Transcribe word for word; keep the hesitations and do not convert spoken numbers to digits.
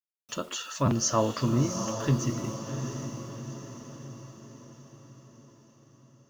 Stadt von São Tomé und Príncipe.